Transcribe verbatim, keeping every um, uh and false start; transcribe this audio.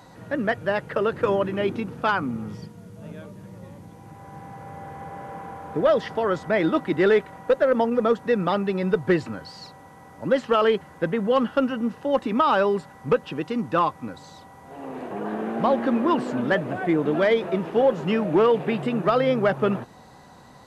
and met their colour-coordinated fans. The Welsh forests may look idyllic, but they're among the most demanding in the business. On this rally, there'd be one hundred forty miles, much of it in darkness. Malcolm Wilson led the field away in Ford's new world-beating rallying weapon,